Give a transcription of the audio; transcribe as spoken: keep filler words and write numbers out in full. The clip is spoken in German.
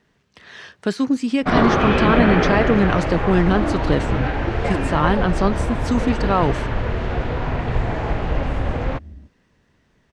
Versuchen Sie hier keine spontanen Entscheidungen aus der hohlen Hand zu treffen. Sie zahlen ansonsten zu viel drauf.